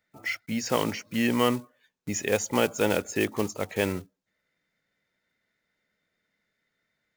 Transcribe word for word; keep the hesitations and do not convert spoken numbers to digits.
Spießer und Spielmann ließ erstmals seine Erzählkunst erkennen.